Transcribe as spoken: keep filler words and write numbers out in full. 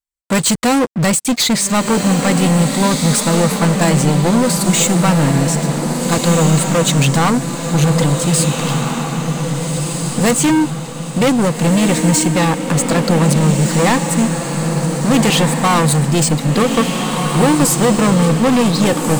Прочитал достигший в свободном падении плотных слоев фантазии голос сущую банальность, которую он, впрочем, ждал уже третьи сутки. Затем, бегло примерив на себя остроту возможных реакций, выдержав паузу в десять вдохов, голос выбрал наиболее едкую